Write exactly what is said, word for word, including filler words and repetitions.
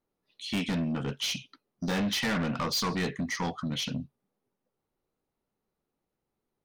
Kaganovich, then chairman of Soviet Control Commission.